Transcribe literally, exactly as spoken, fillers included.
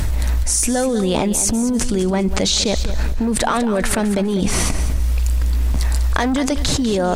Slowly and smoothly went the ship, moved onward from beneath. Under the keel